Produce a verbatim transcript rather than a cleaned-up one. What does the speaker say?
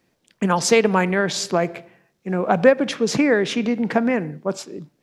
And I'll say to my nurse, like, you know, Abebich was here. She didn't come in. What's